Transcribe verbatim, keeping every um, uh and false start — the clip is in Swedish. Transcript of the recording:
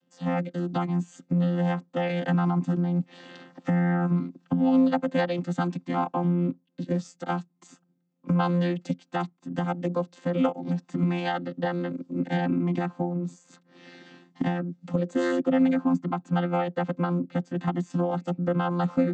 hög i Dagens Nyheter, en annan tidning. Um, hon rapporterade intressant tyckte jag om just att man nu tyckte att det hade gått för långt med den eh, migrationspolitik eh, och den migrationsdebatt som hade varit, därför att man plötsligt hade svårt att bemanna sjuk